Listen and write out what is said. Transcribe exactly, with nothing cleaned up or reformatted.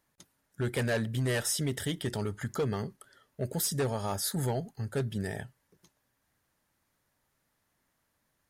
Le canal binaire symétrique étant le plus commun, on considérera souvent un code binaire.